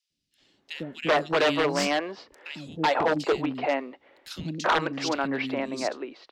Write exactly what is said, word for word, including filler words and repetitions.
that whatever lands, I hope that we can come to an understanding at least.